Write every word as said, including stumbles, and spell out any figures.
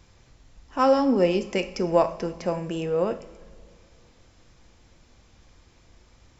How long will it take to walk to Thong Bee Road?